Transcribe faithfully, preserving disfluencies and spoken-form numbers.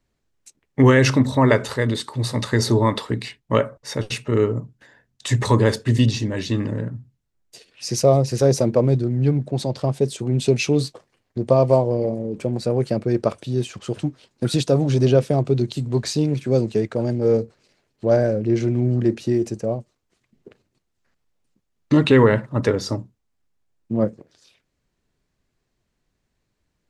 Ouais, je comprends l'attrait de se concentrer sur un truc. Ouais, ça, je peux. Tu progresses plus vite, j'imagine. euh. C'est ça, c'est ça, et ça me permet de mieux me concentrer en fait sur une seule chose, de pas avoir, euh, tu vois, mon cerveau qui est un peu éparpillé sur surtout. Même si je t'avoue que j'ai déjà fait un peu de kickboxing, tu vois, donc il y avait quand même, euh, ouais, les genoux, les pieds, et cetera. Ok, ouais, intéressant. Ouais.